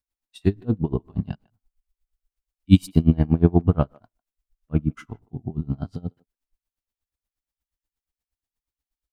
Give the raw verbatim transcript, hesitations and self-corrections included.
Все и так было понятно. Истинная моего брата, погибшего полгода назад,